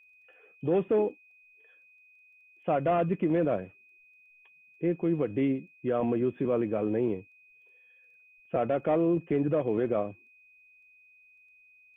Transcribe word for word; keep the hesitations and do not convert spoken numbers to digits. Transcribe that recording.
ਦੋਸਤੋ, ਸਾਡਾ ਅੱਜ ਕਿਵੇਂ ਦਾ ਹੈ? ਇਹ ਕੋਈ ਵੱਡੀ ਜਾਂ ਮਾਯੂਸੀ ਵਾਲੀ ਗੱਲ ਨਹੀਂ ਹੈ। ਸਾਡਾ ਕੱਲ ਕਿੰਝ ਦਾ ਹੋਵੇਗਾ